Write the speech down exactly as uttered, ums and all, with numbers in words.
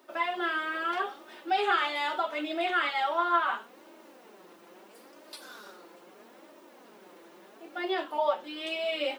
แป้งนะไม่หายแล้วต่อไปนี้ไม่หายแล้วอ่ะพี่แป้งอย่าโกรธดิ